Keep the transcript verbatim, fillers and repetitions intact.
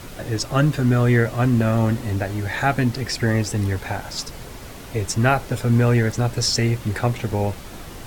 that is unfamiliar, unknown, and that you haven't experienced in your past. It's not the familiar, it's not the safe and comfortable